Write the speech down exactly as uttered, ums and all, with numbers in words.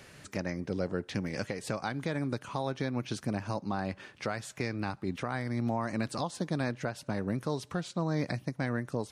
getting delivered to me. Okay, so I'm getting the collagen, which is going to help my dry skin not be dry anymore, and it's also going to address my wrinkles. Personally, I think my wrinkles